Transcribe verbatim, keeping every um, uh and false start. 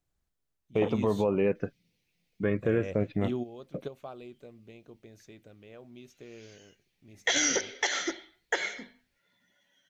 Feito Isso. borboleta. Bem É, interessante e mesmo. o outro que eu falei também, que eu pensei também, é o Mister Mister Ed.